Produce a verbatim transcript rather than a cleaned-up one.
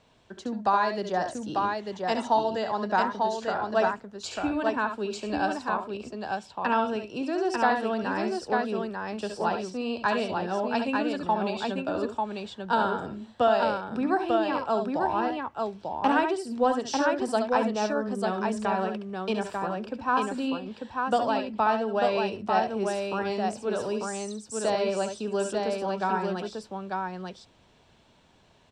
to buy the jet ski, to buy the jet and hauled it on the back of his truck, on the like back of his truck, two and like a half weeks into us half weeks into us talking. And I was like, either this guy's really nice, or he really nice, just likes me. I didn't know. I think it was a combination of both. I think it was a combination of both. Um, but we were hanging out a lot. We were hanging out a lot, and I just wasn't sure because like I never known this guy like in a friend capacity. But like by the way that his friends would at least say like he lived with this one guy and like this one guy and like.